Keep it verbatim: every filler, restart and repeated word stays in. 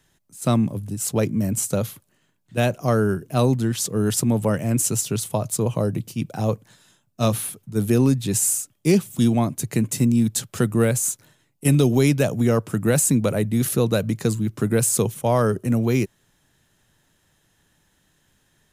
some of this white man stuff that our elders or some of our ancestors fought so hard to keep out of the villages if we want to continue to progress in the way that we are progressing. But I do feel that because we've progressed so far, in a way,